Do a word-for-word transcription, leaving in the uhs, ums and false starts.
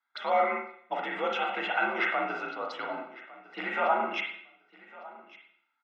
auf die wirtschaftlich angespannte Situation. Die Lieferanten